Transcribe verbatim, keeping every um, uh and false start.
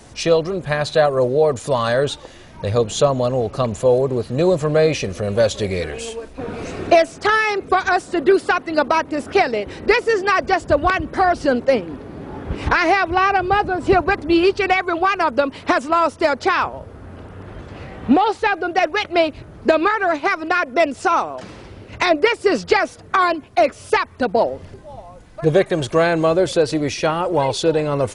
Children passed out reward flyers. They hope someone will come forward with new information for investigators. It's time for us to do something about this killing. This is not just a one-person thing. I have a lot of mothers here with me. Each and every one of them has lost their child. Most of them that with me, the murder have not been solved. And this is just unacceptable. The victim's grandmother says he was shot while sitting on the